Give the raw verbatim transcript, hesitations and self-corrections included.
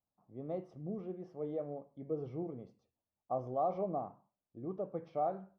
Вінець мужеві своєму і безжурність, а зла жона, люта печаль